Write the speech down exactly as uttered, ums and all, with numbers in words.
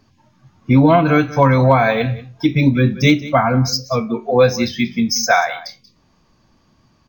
He wandered for a while, keeping the date palms of the oasis within sight.